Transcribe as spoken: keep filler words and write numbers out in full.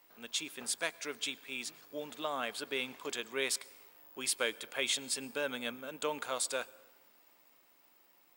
and the Chief Inspector of G Ps warned lives are being put at risk. We spoke to patients in Birmingham and Doncaster.